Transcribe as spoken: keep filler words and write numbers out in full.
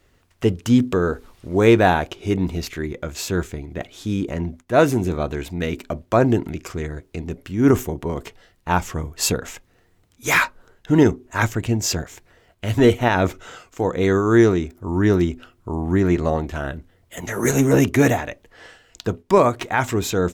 the deeper, way back hidden history of surfing that he and dozens of others make abundantly clear in the beautiful book, Afro Surf. Yeah, who knew? African surf. And they have for a really, really, really long time. And they're really, really good at it. The book, Afro Surf,